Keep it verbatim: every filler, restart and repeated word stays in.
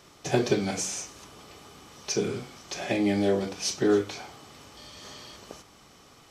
attentiveness to, to hang in there with the Spirit.